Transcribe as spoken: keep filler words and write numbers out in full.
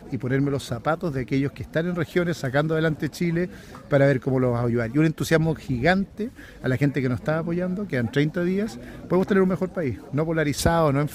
y ponerme los zapatos de aquellos que están en regiones sacando adelante Chile para ver cómo lo vas a ayudar. Y un entusiasmo gigante a la gente que nos está apoyando, quedan treinta días, podemos tener un mejor país, no polarizado, no